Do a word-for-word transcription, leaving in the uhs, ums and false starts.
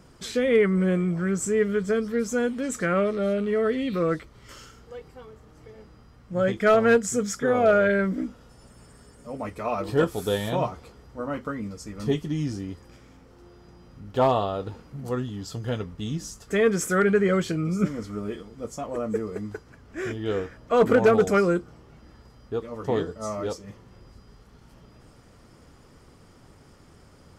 shame and receive a ten percent discount on your ebook. Like, comment, subscribe. Like, comment, subscribe. Oh my god. Careful, Dan. Fuck. Where am I bringing this even? Take it easy. God. What are you, some kind of beast? Dan, just throw it into the ocean. This thing is really... That's not what I'm doing. There you go. Oh, put Normals. it down the toilet. Yep, over toilets. Here? Oh, I yep. see.